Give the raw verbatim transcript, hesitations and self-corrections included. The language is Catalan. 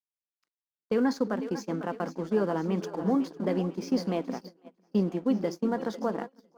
Té una superfície amb repercussió d'elements comuns de vint-i-sis metres, vint-i-vuit decímetres quadrats.